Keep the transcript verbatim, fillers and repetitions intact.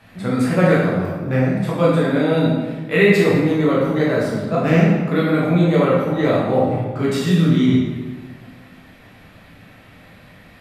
저는 세 가지가 있다고. 네. 첫 번째는 엘엔지가 공룡개발 포기하지 않습니까? 네. 그러면 공룡개발을 포기하고 그 지주들이